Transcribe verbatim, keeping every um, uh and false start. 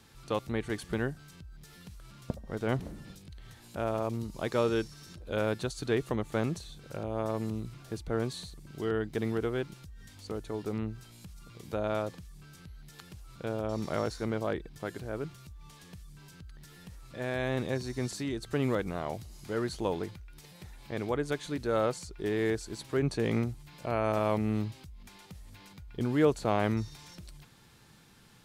dot matrix printer right there. Um, I got it uh, just today from a friend. Um, his parents were getting rid of it, so I told them that um, I asked them if I if I could have it. And as you can see, it's printing right now, very slowly. And what it actually does is it's printing um, in real time